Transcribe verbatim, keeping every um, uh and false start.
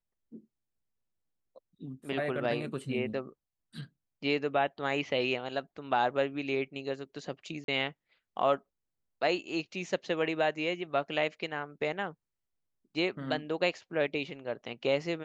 Fry बिल्कुल कर देंगे, भाई। कुछ नहीं ये है। तो ये तो बात तुम्हारी सही है, मतलब तुम बार बार भी लेट नहीं कर सकते, सब चीजें हैं। और भाई एक चीज सबसे बड़ी बात ये है, ये वर्क लाइफ के नाम पे है ना, ये हम्म। बंदों का एक्सप्लॉयटेशन करते हैं। कैसे